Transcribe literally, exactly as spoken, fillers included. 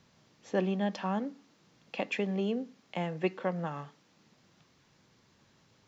Selena Tan Catherine Lim and Vikram Nair